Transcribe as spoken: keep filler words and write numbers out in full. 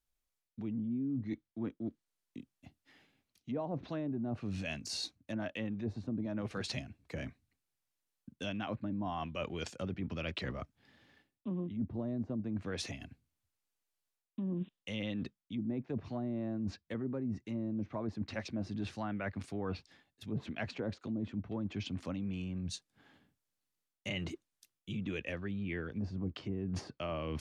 when you get, when, when, y'all have planned enough events, and I, and this is something I know firsthand. Okay, uh, not with my mom, but with other people that I care about. Mm-hmm. You plan something firsthand, mm-hmm. and you make the plans. Everybody's in. There's probably some text messages flying back and forth with some extra exclamation points or some funny memes, and you do it every year. And this is what kids of